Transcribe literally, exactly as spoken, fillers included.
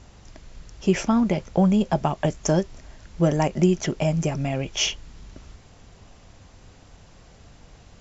he found that only about A third were likely to end their marriage